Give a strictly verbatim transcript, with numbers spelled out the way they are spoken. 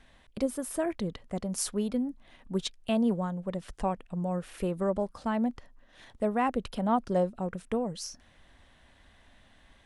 It is asserted that in Sweden, which anyone would have thought a more favorable climate, the rabbit cannot live out of doors.